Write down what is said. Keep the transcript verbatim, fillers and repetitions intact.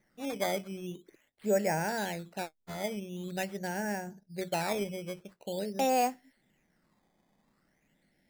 né, de, de olhar e tal, né, e imaginar, ver bairros, essas coisas. É.